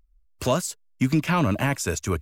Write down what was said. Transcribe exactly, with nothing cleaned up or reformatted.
Plus, you can count on access to a